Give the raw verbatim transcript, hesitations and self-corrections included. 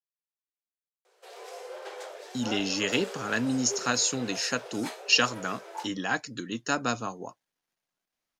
Il est géré par l'administration des châteaux, jardins et lacs de l'État bavarois.